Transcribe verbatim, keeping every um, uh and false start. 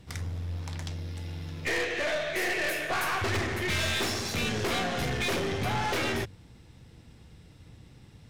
Is there anybody here?